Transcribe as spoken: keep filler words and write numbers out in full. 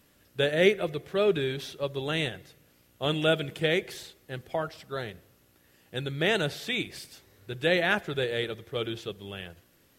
They ate of the produce of the land, unleavened cakes and parched grain. And the manna ceased the day after they ate of the produce of the land.